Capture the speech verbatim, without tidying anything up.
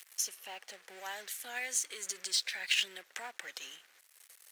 The effect of wildfires is the destruction of property.